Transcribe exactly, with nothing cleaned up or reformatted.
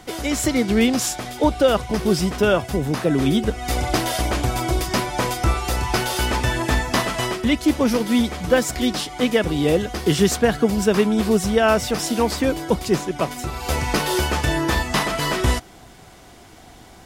Et c'est les Dreams, auteur-compositeur pour Vocaloid. L'équipe aujourd'hui d'Askrich et Gabriel. Et j'espère que vous avez mis vos I A sur silencieux. Ok, c'est parti.